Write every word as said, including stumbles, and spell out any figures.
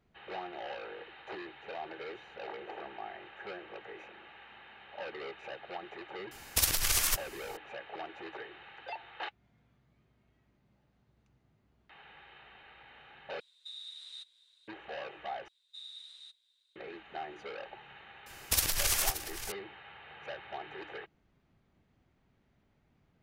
one or two kilometers away from my current location. Audio check one two three. Audio check one two three. Four five eight nine zero. Check one two three. Check one two three.